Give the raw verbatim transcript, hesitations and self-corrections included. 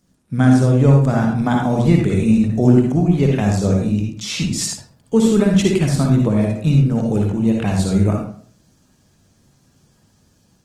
مزایا و معایب این الگوی غذایی چیست؟ اصولاً چه کسانی باید این نوع الگوی غذایی را